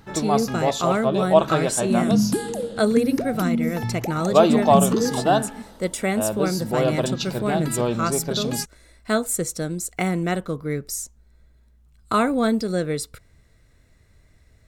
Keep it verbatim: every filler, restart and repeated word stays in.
tugmasini bosish orqali orqaga qaytamiz. A leading provider of technology-driven solutions that transform the financial performance of hospitals, health systems, and medical groups. R one delivers